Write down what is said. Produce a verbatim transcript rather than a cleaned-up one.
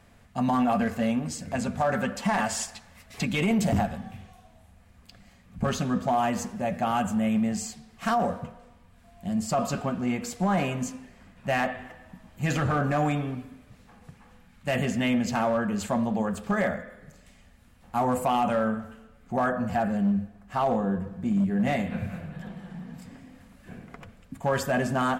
among other things, as a part of a test to get into heaven. The person replies that God's name is Howard, and subsequently explains that his or her knowing that his name is Howard is from the Lord's Prayer. Our Father, who art in heaven, hallowed be your name. Of course, that is not